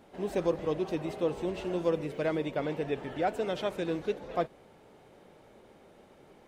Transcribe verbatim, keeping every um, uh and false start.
Nu se vor produce distorsiuni și nu vor dispărea medicamente de pe piață, în așa fel încât